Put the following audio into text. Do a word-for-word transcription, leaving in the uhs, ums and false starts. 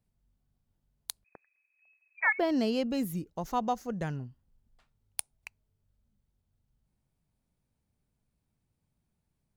Dɛn na yɛbɛzi ɔfabafo da no?